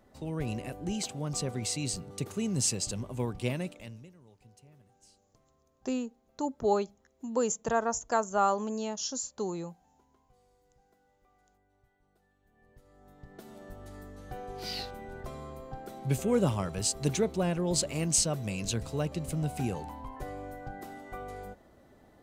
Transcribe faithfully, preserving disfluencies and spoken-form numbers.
chlorine at least once every season to clean the system of organic and mineral contaminants. Ты, тупой, быстро рассказал мне шестую. Before the harvest, the drip laterals and submains are collected from the field.